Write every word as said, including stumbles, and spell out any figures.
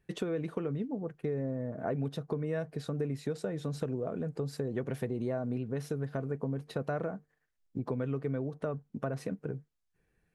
De hecho, elijo lo mismo porque hay muchas comidas que son deliciosas y son saludables, entonces yo preferiría mil veces dejar de comer chatarra y comer lo que me gusta para siempre.